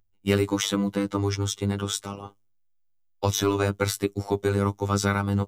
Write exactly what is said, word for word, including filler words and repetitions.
jelikož se mu této možnosti nedostalo. Ocelové prsty uchopily Rockova za rameno